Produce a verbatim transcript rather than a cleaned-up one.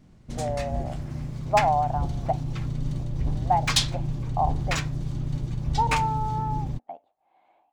varande märke av sig. Tada!